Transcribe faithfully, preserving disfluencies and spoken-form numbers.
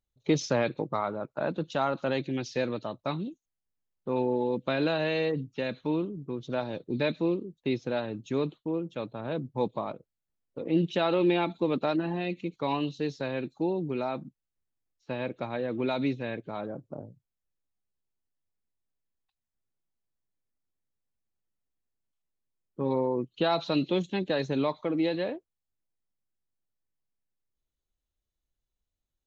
किस शहर को कहा जाता है? तो चार तरह के मैं शहर बताता हूँ। तो पहला है जयपुर, दूसरा है उदयपुर, तीसरा है जोधपुर, चौथा है भोपाल। तो इन चारों में आपको बताना है कि कौन से शहर को गुलाब शहर कहा या गुलाबी शहर कहा जाता है। तो क्या आप संतुष्ट हैं? क्या इसे लॉक कर दिया जाए?